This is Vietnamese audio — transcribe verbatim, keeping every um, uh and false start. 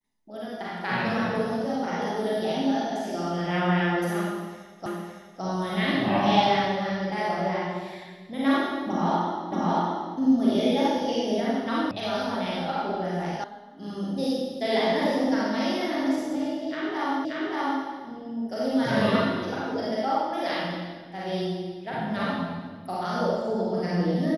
Mưa nó tạt tạt vô mặt luôn á, chứ hông phải là mưa đơn giản ở ở Sài Gòn là rào rào rồi xong. Còn còn, à, nắng mùa hè là mùa mà người ta, gọi là, nó nóng bỏng bỏng, mùa vậy đó, kiểu, kiểu vậy đó, nóng. Em ở ngoài này là bắt buộc là phải có ừm, chi trời lạnh á thì không cần máy, a, máy s máy máy ấm đâu máy ấm đâu. Ừm, còn nhưng mà trời nóng thì bắt buộc là phải có máy lạnh, tại vì rất nóng. Còn ở khu khu vực mà gần biển á